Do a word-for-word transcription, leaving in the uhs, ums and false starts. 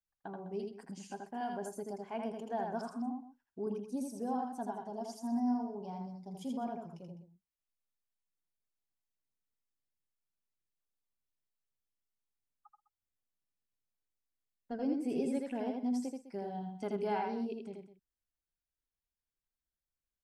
او بيك مش فاكره، بس كانت حاجه كده ضخمه، والكيس بيقعد سبعة آلاف سنه، ويعني كان في بركه كده. طب انتي ايه ذكريات نفسك آه، ترجعي ت-